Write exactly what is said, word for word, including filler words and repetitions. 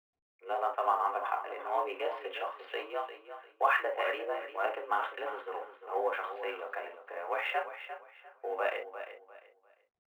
لا لا طبعًا عندك حق، لإن هو بيجسد شخصية واحدة تقريبًا، ولكن مع اختلاف الظروف. هو شخصية كانت وحشة وبقت